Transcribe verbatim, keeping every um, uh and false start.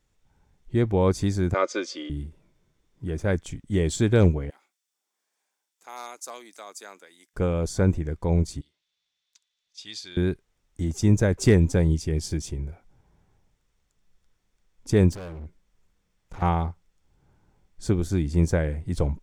约伯其实他自己也在举，也是认为啊，他遭遇到这样的一个身体的攻击，其实已经在见证一件事情了，见证他是不是已经在一种